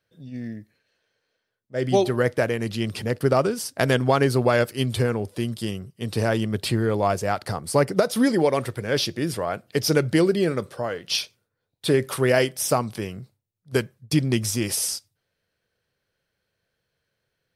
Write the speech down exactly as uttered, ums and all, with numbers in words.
you maybe well, direct that energy and connect with others. And then one is a way of internal thinking into how you materialize outcomes. Like that's really what entrepreneurship is, right? It's an ability and an approach to create something that didn't exist